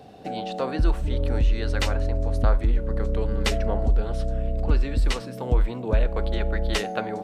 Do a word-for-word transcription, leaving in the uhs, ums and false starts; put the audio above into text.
Seguinte, talvez eu fique uns dias agora sem postar vídeo, porque eu tô no meio de uma mudança. Inclusive, se vocês estão ouvindo o eco aqui, é porque tá meio